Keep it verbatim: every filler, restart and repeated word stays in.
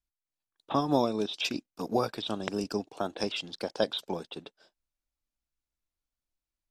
Palm oil is cheap, but workers on illegal plantations get exploited.